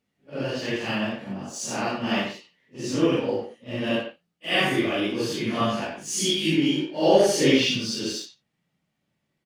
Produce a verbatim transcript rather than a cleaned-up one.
Uh, the Titanic come out Saturday night is notable in that everybody was to be contacted. C Q B, all stations just